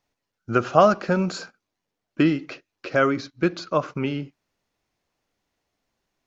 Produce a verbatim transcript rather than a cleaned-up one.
The falcon's beak carries bits of me.